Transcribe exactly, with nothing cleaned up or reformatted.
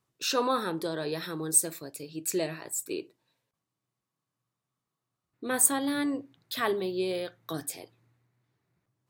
شما هم دارای همان صفات هیتلر هستید. مثلا کلمه قاتل.